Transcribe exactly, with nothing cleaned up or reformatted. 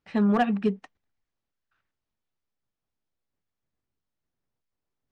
كان مرعب جدا.